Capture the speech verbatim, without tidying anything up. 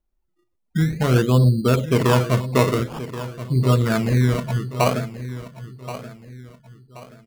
hijo de don Humberto Rojas Torres y doña Amelia Alfaro.